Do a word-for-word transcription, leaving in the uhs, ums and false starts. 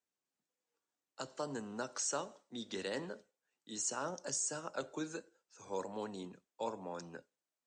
Aṭṭan n nnaqsa migran yesɛa assaɣ akked thurmunin (hormones).